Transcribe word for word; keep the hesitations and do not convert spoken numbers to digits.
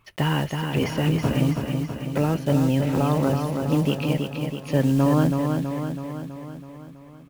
Stars resembling blossoming flowers indicate the north